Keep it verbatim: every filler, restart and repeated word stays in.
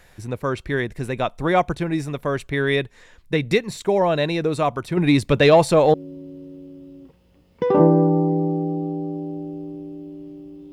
in the first period because they got three opportunities in the first period. They didn't score on any of those opportunities, but they also